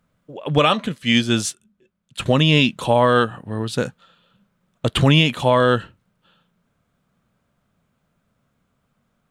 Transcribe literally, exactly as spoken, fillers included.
what I'm confused is twenty-eight car. Where was that? A twenty-eight car.